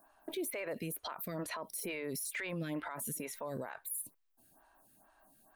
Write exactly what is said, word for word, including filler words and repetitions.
would you say that these platforms help to streamline processes for reps?